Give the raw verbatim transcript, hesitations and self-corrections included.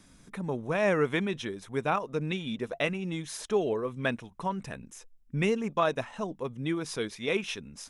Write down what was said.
become aware of images without the need of any new store of mental contents, merely by the help of new associations.